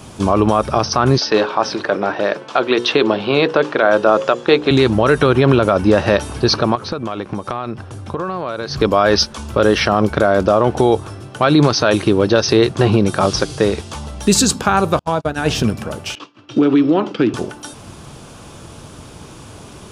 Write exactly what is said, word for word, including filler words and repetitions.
मालूमात आसानी से हासिल करना है। अगले छह महीने तक किराएदार तबके के लिए मॉरेटोरियम लगा दिया है, जिसका मकसद मालिक मकान कोरोना वायरस के बायस परेशान किराएदारों को माली मसाइल की वजह से नहीं निकाल सकते। This is part of the hibernation approach, where we want people